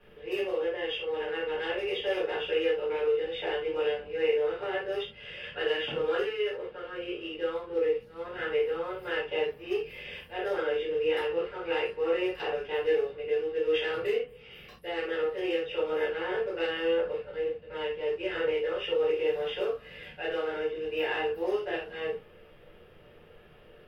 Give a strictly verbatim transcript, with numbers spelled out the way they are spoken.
دیگه واقعا در شمال من و غرب کشور و بخش‌های از آذربایجان شرقی بارندگی‌ها ادامه خواهد داشت و در شمال استان‌های ایدام، لرستان، همدان، مرکزی و ناحیه‌های جنوبی البرز هم رگبار پراکنده رخ میده. روز دوشنبه در مناطقی از شمال غرب و استان‌های مرکزی، همدان، شمال کرمانشاه و ناحیه‌های جنوبی البرز در